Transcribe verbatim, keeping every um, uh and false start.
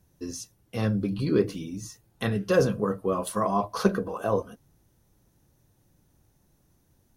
ambiguities, and it doesn't work well for all clickable elements.